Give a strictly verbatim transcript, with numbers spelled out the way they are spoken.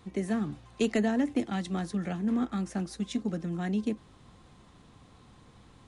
इंतजाम। एक अदालत ने आज माजूल रहनुमा आंग सान सूची को बदनवानी के